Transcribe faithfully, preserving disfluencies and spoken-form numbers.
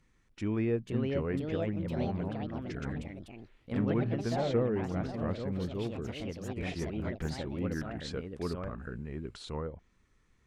Juliet, Juliet enjoyed Juliet every enjoyed moment of the journey, journey, and would have been sorry when the crossing was over if she had not been so eager to set foot upon her native soil.